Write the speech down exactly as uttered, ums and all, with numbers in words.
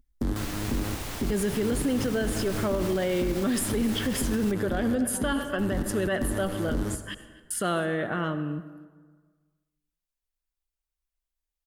Because if you're listening to this, you're probably mostly interested in the Good Omens stuff, and that's where that stuff lives. So, um,